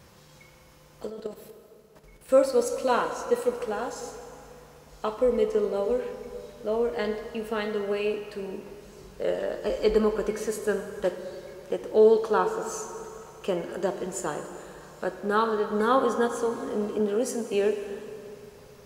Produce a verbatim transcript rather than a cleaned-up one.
a lot of, first was class, different class, upper, middle, lower, lower, and you find a way to uh, a, a democratic system that, that all classes can adapt inside. But now, now is not so, in, in the recent year,